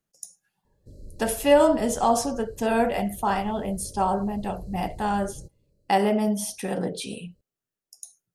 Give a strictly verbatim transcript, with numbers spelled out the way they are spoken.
The film is also the third and final installment of Mehta's Elements trilogy.